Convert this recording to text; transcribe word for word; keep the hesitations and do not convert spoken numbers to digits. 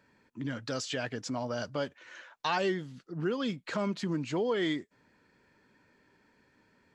you know, dust jackets and all that. But I've really come to enjoy